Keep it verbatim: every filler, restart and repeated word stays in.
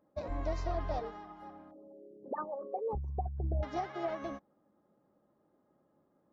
in this hotel. The hotel expects major credit